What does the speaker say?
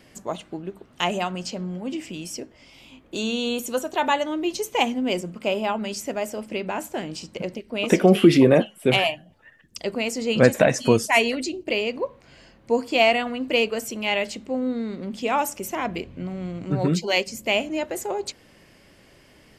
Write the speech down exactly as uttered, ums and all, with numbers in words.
transporte público, aí realmente é muito difícil. E se você trabalha no ambiente externo mesmo, porque aí realmente você vai sofrer bastante. Eu te, conheço Não tem como gente, fugir, né? Você é, eu conheço gente vai estar assim, que exposto. saiu de emprego, porque era um emprego assim, era tipo um, um quiosque, sabe? Num, num Uhum. outlet externo, e a pessoa tipo,